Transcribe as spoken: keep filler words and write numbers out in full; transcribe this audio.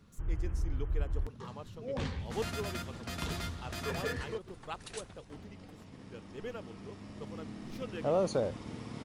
এজেন্সির লোকেরা যখন আমার সঙ্গে অভদ্রভাবে কথা বলল আর আমার আইনত প্রাপ্য একটা অতিরিক্ত সিলিন্ডার দেবে না বললো, তখন আমি ভীষণ রেগে